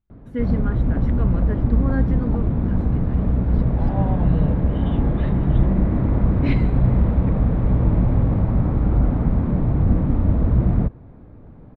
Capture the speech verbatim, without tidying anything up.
失礼しました。しかも私友達の分も助けたりとかしました。ああ、もういいよね。